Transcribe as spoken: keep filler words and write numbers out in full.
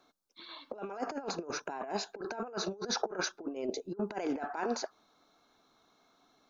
La maleta dels meus pares portava les mudes corresponents i un parell de pans